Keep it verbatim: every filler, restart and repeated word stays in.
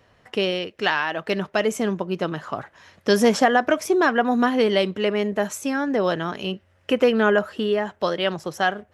que, claro, que nos parecen un poquito mejor. Entonces ya la próxima hablamos más de la implementación de, bueno, y qué tecnologías podríamos usar